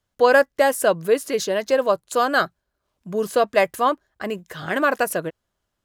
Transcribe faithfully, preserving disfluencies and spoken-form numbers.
परत त्या सबवे स्टेशनाचेर वच्चों ना. बुरसो प्लॅटफॉर्म आनी घाण मारता सगळ्याक.